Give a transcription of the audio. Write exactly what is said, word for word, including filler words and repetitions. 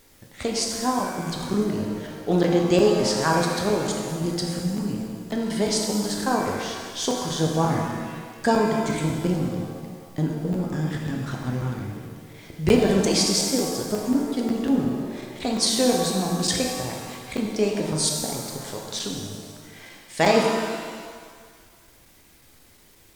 Geen straal om te gloeien, onder de dekens raad troost om je te vermoeien. Een vest om de schouders, sokken zo warm, koude dribbelen, een onaangenaam gealarm. Bibberend is de stilte, wat moet je nu doen? Geen serviceman beschikbaar, geen teken van spijt of fatsoen. Vijf